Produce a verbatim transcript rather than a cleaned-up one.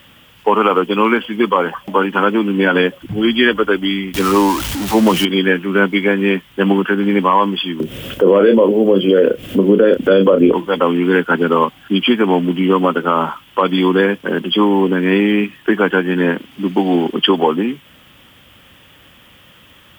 ပေါ်ထွက်လာတော့ကျွန်တော်လည်းစစ်စစ်ပါတယ်ပါတီဌာနချုပ်လူများလည်းငွေကြီးနဲ့ပတ်သက်ပြီးကျွန်တော်တို့ဘုံမရွှေနေနဲ့လူတန်းပေးကမ်းခြင်းလက်မှုထက်ထင်းနေဘာမှမရှိဘူးတပါးလေးမှာဘုံမရွှေရဲ့မကူတိုင်းတိုင်းပါတီဥက္ကဋ္ဌတောင်ယူခဲ့တဲ့ခါကျတော့ဒီဖြစ်တဲ့ပုံမူတည်တော့မှတခါပါတီကိုလည်းတချို့နိုင်ငံရေးဖိတ်ခါချခြင်းနဲ့လူပုဂ္ဂိုလ်အချို့ပေါ့လေ